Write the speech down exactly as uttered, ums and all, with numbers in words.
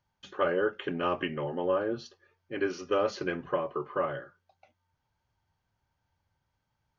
Prior cannot be normalized and is thus an improper prior.